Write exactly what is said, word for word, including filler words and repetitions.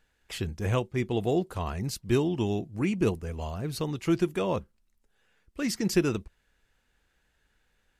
to help people of all kinds build or rebuild their lives on the truth of God. Please consider the